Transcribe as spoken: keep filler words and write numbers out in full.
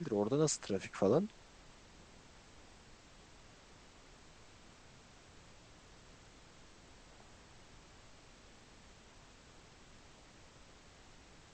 Orada nasıl trafik falan?